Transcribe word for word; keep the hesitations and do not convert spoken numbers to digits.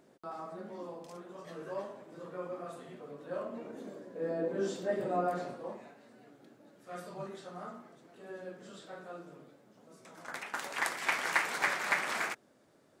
βλέπω πολύ κόσμο εδώ, δεν το βλέπω βέβαια στο γήπεδο πλέον. Ελπίζω συνέχεια να αλλάξει αυτό. Ευχαριστώ πολύ ξανά και ελπίζω σε κάτι καλύτερο.